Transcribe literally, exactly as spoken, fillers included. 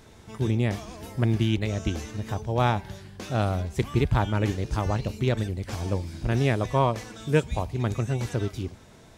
คู่นี้เนี่ยมันดีในอดีตนะครับเพราะว่าสิบปีที่ผ่านมาเราอยู่ในภาวะที่ดอกเบี้ยมันอยู่ในขาลงเพราะนั้นเนี่ยเราก็เลือกพอร์ตที่มันค่อนข้างคอนเซอร์เวทีฟ